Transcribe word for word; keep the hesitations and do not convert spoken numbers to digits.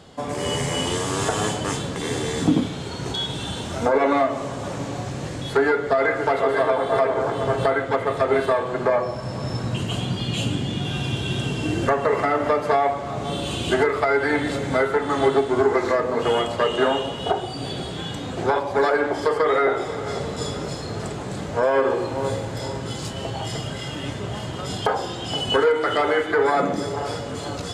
मौलाना सैयद तारिक पाशा साहब तारिक पाशा कादरी साहब जिंदा, डॉक्टर खायम खान साहब, दिगर कायदीन, महफिल में मौजूद बुजुर्ग हज़रात, नौजवान साथियों, वक्त बड़ा ही मुख्तसर है और बड़े तकालीफ के बाद